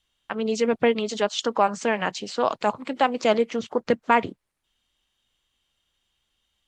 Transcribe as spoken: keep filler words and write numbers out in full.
আমি নিজের ব্যাপারে নিজে যথেষ্ট কনসার্ন আছি, সো তখন কিন্তু আমি চাইলে চুজ করতে পারি।